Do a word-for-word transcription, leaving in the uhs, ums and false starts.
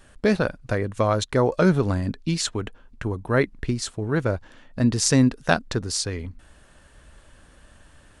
Better, they advised, go overland eastward to a great peaceful river and descend that to the sea.